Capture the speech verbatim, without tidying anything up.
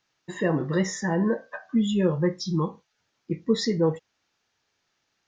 ferme bressane à plusieurs bâtiments et possédant